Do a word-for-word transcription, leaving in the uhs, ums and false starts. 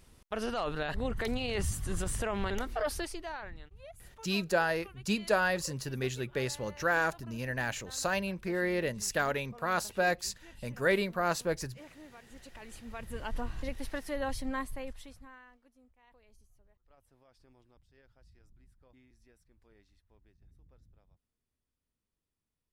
Bardzo dobrze. Górka nie jest za stroma, no po prostu jest idealnie. Deep dive, deep dives into the Major League Baseball draft and the international signing period and scouting prospects and grading prospects. It's... Jak najbardziej czekaliśmy bardzo na to. Jeżeli ktoś pracuje do osiemnastej i przyjść na godzinkę, pojeździć sobie. W pracy właśnie można przyjechać, jest blisko i z dzieckiem pojeździć po obiedzie. Super sprawa.